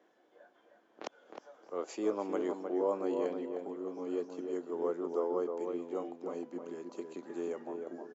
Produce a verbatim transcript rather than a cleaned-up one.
афина марихуана я не курю но я тебе говорю давай перейдем к моей библиотеке где я могу